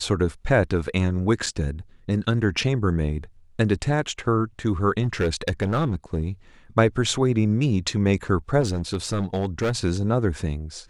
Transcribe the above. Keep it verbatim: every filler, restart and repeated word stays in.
sort of pet of Anne Wickstead, an under-chambermaid, and attached her to her interest economically by persuading me to make her presents of some old dresses and other things.